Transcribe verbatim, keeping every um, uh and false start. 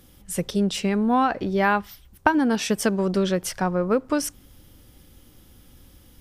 закінчуємо. Я впевнена, що це був дуже цікавий випуск.